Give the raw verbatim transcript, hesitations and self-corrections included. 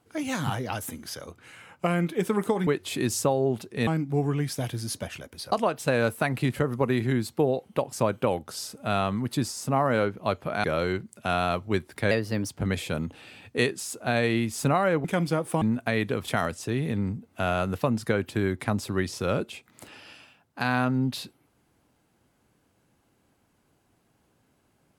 Yeah, I, I think so. And if the recording, which is sold in, we'll release that as a special episode. I'd like to say a thank you to everybody who's bought Dockside Dogs, um, which is a scenario I put out ago uh, with Kayozim's permission. It's a scenario that comes out in aid of charity. In uh, the funds go to cancer research, and